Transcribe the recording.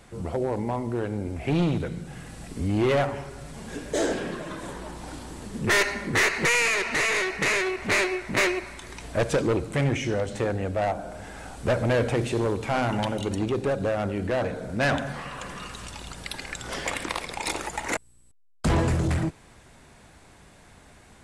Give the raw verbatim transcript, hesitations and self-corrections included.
whoremongering heathen. Yeah. That's that little finisher I was telling you about. That one there takes you a little time on it, but if you get that down, you got it. Now,